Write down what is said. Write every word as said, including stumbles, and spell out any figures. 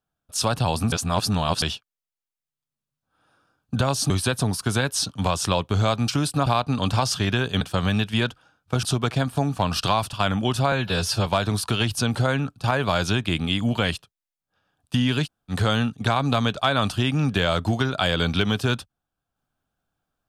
zweitausendsechs aufs Neue auf sich. Das Durchsetzungsgesetz, was laut Behörden stößt nach Taten und Hassrede im verwendet wird, zur Bekämpfung von straftreibendem Urteil des Verwaltungsgerichts in Köln teilweise gegen E U-Recht. Die Richter in Köln gaben damit Eilanträgen der Google Ireland Limited